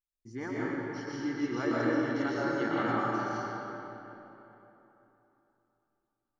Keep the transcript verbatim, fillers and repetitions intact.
Вӗсем ҫинье чылай чӗлхе часене асӑнчӗҫ.